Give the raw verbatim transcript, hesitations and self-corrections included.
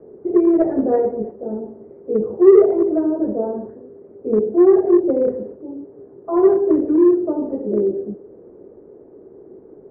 Leren en bij te staan, in goede en kwade dagen, in voor- en tegenspoed, alle seizoenen van het leven.